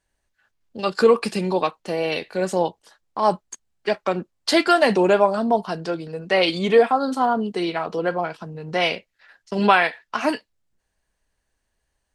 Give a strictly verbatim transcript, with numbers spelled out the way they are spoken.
뭔가 그렇게 된 것 같아. 그래서, 아, 약간, 최근에 노래방을 한번 간 적이 있는데, 일을 하는 사람들이랑 노래방을 갔는데, 정말, 한,